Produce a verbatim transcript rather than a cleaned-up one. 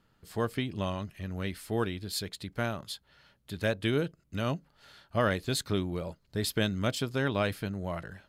four feet long, and weigh forty to sixty pounds. Did that do it? No? All right, this clue will. They spend much of their life in water.